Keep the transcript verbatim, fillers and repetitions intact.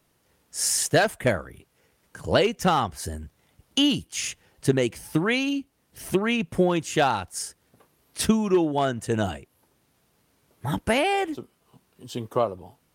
Steph Curry, Klay Thompson, each to make three three-point shots, two to one tonight. Not bad. It's, it's incredible.